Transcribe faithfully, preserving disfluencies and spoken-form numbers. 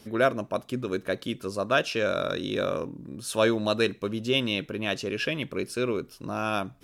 регулярно подкидывает какие-то задачи и свою модель поведения и принятия решений проецирует на